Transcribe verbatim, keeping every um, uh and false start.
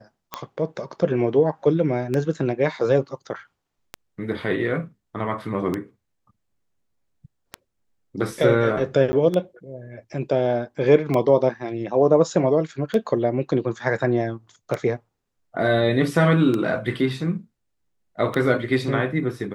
خططت اكتر للموضوع كل ما نسبة النجاح زادت اكتر. دي حقيقة، أنا معاك في النقطة دي. بس آه، آه، طيب اقول لك، آه، انت غير الموضوع ده، يعني هو ده بس الموضوع اللي في دماغك ولا ممكن يكون في حاجة تانية بتفكر فيها؟ آه، نفسي أعمل أبلكيشن أو كذا أبلكيشن مم. عادي، بس يبقى